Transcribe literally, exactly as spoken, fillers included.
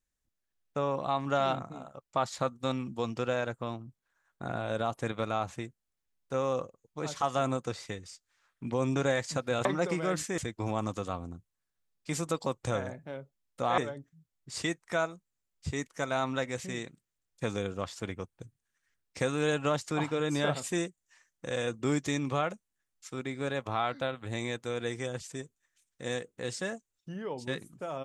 তো আমরা হুম হুম। আহ, পাঁচ সাতজন বন্ধুরা এরকম আহ, রাতের বেলা আসি। তো ওই আচ্ছা। সাজানো তো শেষ, বন্ধুরা একসাথে আছি। আমরা কি একদম এক। করছি, সে ঘুমানো তো যাবে না, কিছু তো করতে হবে। হ্যাঁ হ্যাঁ। তো একদম আ- একদম। শীতকাল, শীতকালে আমরা গেছি হুম। খেজুরের রস চুরি করতে। খেজুরের রস চুরি করে নিয়ে আচ্ছা। আসছি এ, দুই তিন ভাঁড় চুরি করে ভাঁড় টাড় ভেঙে তো রেখে আসছি। এ, এসে কি সে অবস্থা!